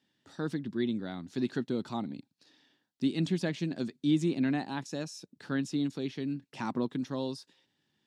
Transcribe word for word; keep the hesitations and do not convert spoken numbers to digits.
perfect breeding ground for the crypto economy. The intersection of easy internet access, currency inflation, capital controls,